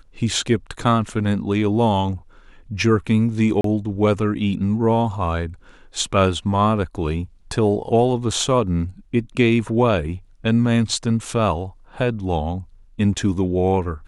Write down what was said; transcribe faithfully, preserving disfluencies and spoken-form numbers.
He skipped confidently along, jerking the old weather-eaten rawhide spasmodically, till all of a sudden it gave way and Manston fell headlong into the water.